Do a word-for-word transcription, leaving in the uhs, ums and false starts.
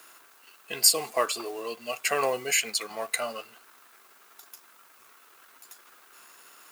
In some parts of the world, nocturnal emissions are more common.